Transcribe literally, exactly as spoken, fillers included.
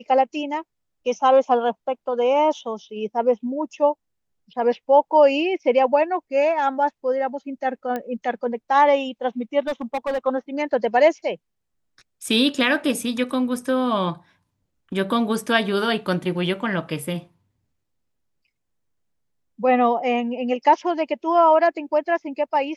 América Latina, ¿qué sabes al respecto de eso? Si sabes mucho, sabes poco, y sería bueno que ambas pudiéramos interco- interconectar y transmitirnos un poco de conocimiento, ¿te parece? Sí, claro que sí, yo con gusto, yo con gusto ayudo y contribuyo con lo que sé. Bueno, en, en el caso de que tú ahora te encuentras, ¿en qué país